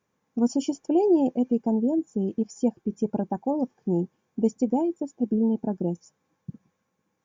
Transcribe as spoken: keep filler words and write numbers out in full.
В осуществлении этой Конвенции и всех пяти протоколов к ней достигается стабильный прогресс.